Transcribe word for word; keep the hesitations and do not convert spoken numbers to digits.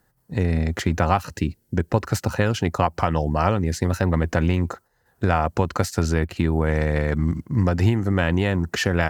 כשהתארחתי בפודקאסט אחר שנקרא פאנורמל, אני אשים לכם גם את הלינק לפודקאסט הזה, כי הוא מדהים ומעניין כשלה,